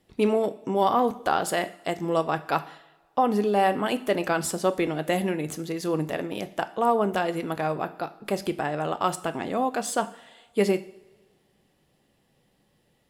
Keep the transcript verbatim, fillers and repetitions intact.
niin mua, mua auttaa se, että mulla on vaikka, on silleen, mä oon itteni kanssa sopinut ja tehnyt niitä semmosia suunnitelmia, että lauantaisin mä käyn vaikka keskipäivällä Astanga joogassa, ja sit